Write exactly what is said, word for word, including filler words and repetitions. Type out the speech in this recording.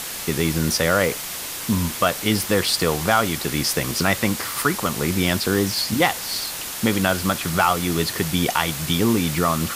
these and say, all right, but is there still value to these things? And I think frequently the answer is yes. Maybe not as much value as could be ideally drawn